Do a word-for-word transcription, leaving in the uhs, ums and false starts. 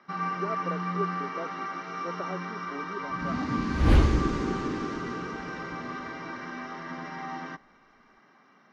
या प्रत्येक देशाची स्वतःची बोली भाषा आहे.